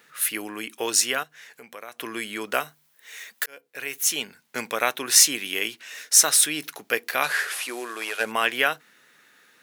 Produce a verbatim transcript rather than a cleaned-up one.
fiul lui Ozia, împăratul lui Iuda, că Rețin, împăratul Siriei, s-a suit cu Pecah, fiul lui Remalia,